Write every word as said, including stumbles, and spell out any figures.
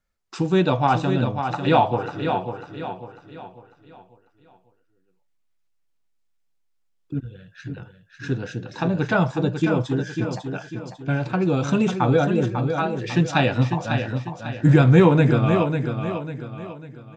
除非的话，像那种茶药或者是药或者是药或者是药或者是药或者是药或者是这种。对，是的，是的，是的，他那个战俘的肌肉其实是有假的，但是他这个亨利查维尔这个人，他身材也很好，身材也很好，远没有那个没有那个没有那个没有那个。